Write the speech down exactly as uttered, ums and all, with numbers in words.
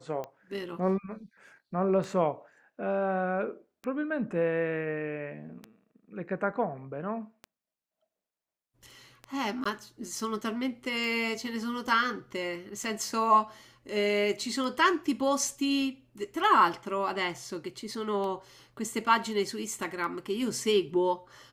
so, vero. non, non lo so. Eh, probabilmente le catacombe, no? Eh, ma c- sono talmente, ce ne sono tante, nel senso, eh, ci sono tanti posti, tra l'altro adesso che ci sono queste pagine su Instagram che io seguo,